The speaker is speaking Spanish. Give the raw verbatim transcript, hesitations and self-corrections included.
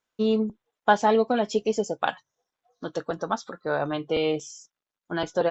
pasa algo con la chica y se separan. No te cuento más porque obviamente es una historia